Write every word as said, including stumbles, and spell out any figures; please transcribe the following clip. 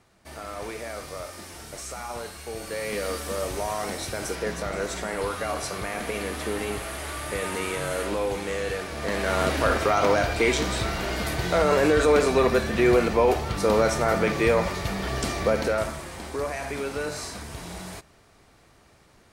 Uh, we have uh, a solid full day of uh, long, extensive hits on this, trying to work out some mapping and tuning in the uh, low, mid, and, and uh, part throttle applications. Um, and there's always a little bit to do in the boat, so that's not a big deal. But uh, real happy with this.